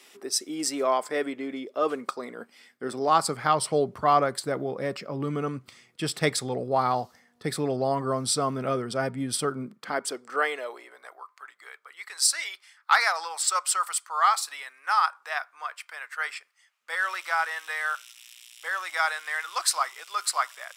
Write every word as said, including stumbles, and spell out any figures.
This Easy Off Heavy Duty Oven Cleaner. There's lots of household products that will etch aluminum. It just takes a little while. It takes a little longer on some than others. I've used certain types of Drano even that work pretty good. But you can see I got a little subsurface porosity and not that much penetration. Barely got in there. Barely got in there, and it looks like it looks like that.